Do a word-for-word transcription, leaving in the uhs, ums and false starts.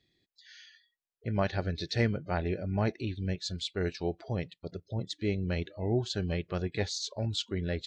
It might have entertainment value and might even make some spiritual point, but the points being made are also made by the guests on screen later